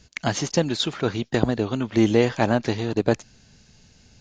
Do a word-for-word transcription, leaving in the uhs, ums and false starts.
Un système de soufflerie permet de renouveler l'air à l'intérieur des bâtiments.